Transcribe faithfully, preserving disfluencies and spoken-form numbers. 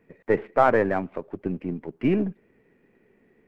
testare le-am făcut în timp util,